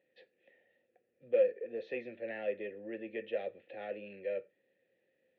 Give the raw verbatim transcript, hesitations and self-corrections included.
but the season finale did a really good job of tidying up